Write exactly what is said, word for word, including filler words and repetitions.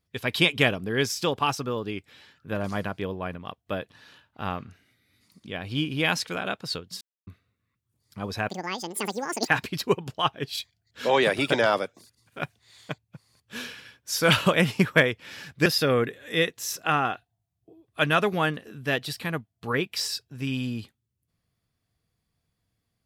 if I can't get him, there is still a possibility that I might not be able to line him up. But um, yeah, he, he asked for that episode. So I was happy to oblige, and it sounds like you also happy to oblige. Oh yeah, he can have it. So anyway, this episode, it's uh, another one that just kind of breaks the